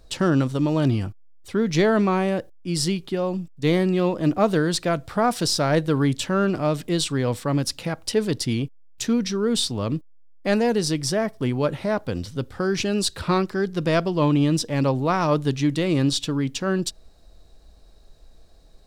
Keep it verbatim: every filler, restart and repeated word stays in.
turn of the millennia. Through Jeremiah, Ezekiel, Daniel, and others, God prophesied the return of Israel from its captivity to Jerusalem, and that is exactly what happened. The Persians conquered the Babylonians and allowed the Judeans to return to